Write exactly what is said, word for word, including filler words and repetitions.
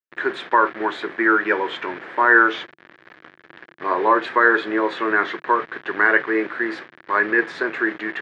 could spark more severe Yellowstone fires. Uh, large fires in Yellowstone National Park could dramatically increase by mid-century due to